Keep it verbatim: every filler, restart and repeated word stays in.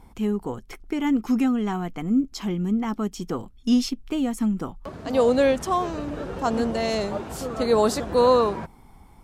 데우고 특별한 구경을 나왔다는 젊은 아버지도 이십 대 여성도 아니 오늘 처음 봤는데 되게 멋있고